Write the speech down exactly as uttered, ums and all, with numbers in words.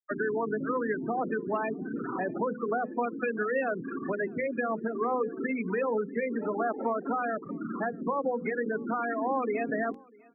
One of the earlier caution flags and pushed the left front fender in. When they came down pit road, Steve Mill, who changes the left front tire, had trouble getting the tire on. He had to have